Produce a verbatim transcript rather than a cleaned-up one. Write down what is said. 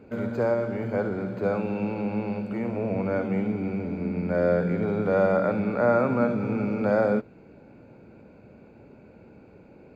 الكتاب هل تنقمون منا إلا أن آمنا